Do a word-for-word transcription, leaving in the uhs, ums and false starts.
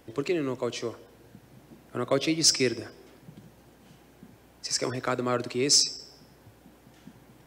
Por que ele não nocauteou? Eu nocauteei de esquerda. Vocês querem um recado maior do que esse?